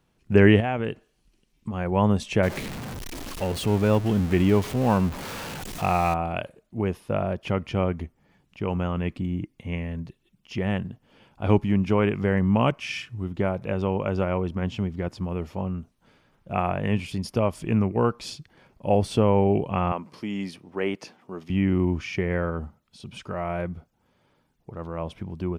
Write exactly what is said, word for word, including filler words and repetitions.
There you have it. My wellness check, also available in video form, uh, with uh, Chug Chug, Joe Malinicki, and Jen. I hope you enjoyed it very much. We've got, as as I always mention, we've got some other fun uh, and interesting stuff in the works. Also, um, please rate, review, share, subscribe, whatever else people do with